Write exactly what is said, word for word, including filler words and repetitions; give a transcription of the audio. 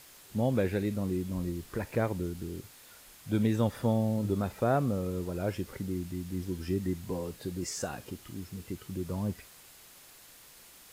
Bon, ben, j'allais dans les, dans les placards de, de, de mes enfants, de ma femme, euh, voilà, j'ai pris des, des, des objets, des bottes, des sacs et tout, je mettais tout dedans, et puis